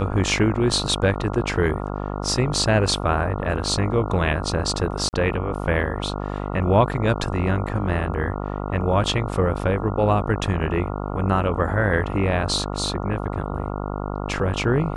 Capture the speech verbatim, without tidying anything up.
who shrewdly suspected the truth, seemed satisfied at a single glance as to the state of affairs, and walking up to the young commander and watching for a favorable opportunity, when not overheard, he asked significantly, "Treachery?"